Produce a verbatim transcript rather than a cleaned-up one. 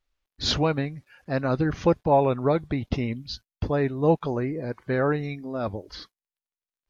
Swimming and other football and rugby teams play locally at varying levels.